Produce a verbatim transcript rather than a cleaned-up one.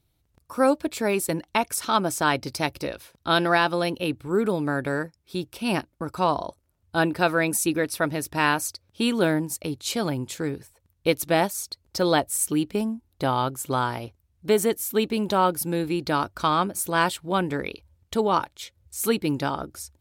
Crowe portrays an ex-homicide detective, unraveling a brutal murder he can't recall. Uncovering secrets from his past, he learns a chilling truth. It's best to let sleeping dogs lie. Visit sleeping dogs movie dot com slash Wondery to watch Sleeping Dogs,